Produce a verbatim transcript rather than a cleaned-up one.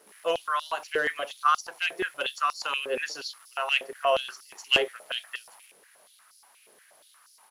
overall, it's very much cost effective, but it's also, and this is what I like to call it, is it's life effective.